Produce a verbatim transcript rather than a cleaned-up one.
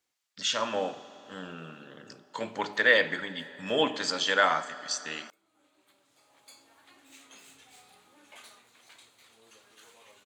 diciamo, mh, comporterebbe, quindi molto esagerate queste